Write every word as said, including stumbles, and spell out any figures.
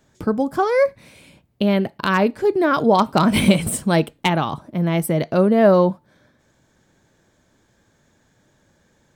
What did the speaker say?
purple color. And I could not walk on it like at all. And I said, oh no.